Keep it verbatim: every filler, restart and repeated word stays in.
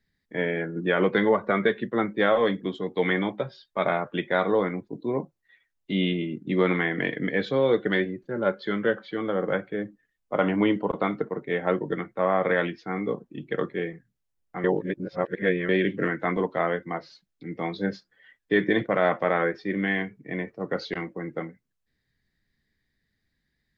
Eh, ya lo tengo bastante aquí planteado, incluso tomé notas para aplicarlo en un futuro. Y, y bueno, me, me- me- eso de que me dijiste, la acción-reacción, la verdad es que para mí es muy importante porque es algo que no estaba realizando y creo que a mí voy a ir implementándolo cada vez más. Entonces, ¿qué tienes para, para decirme en esta ocasión? Cuéntame.